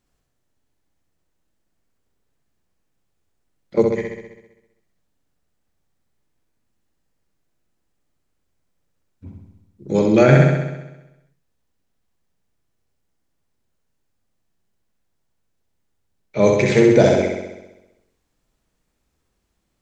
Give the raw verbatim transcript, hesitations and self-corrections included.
اوكي. والله. اوكي، فهمت عليك.